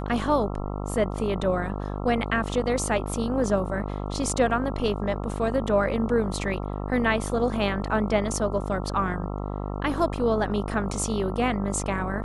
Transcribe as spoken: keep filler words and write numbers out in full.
"I hope," said Theodora, when, after their sightseeing was over, she stood on the pavement before the door in Broome Street, her nice little hand on Dennis Oglethorpe's arm. "I hope you will let me come to see you again, Miss Gower."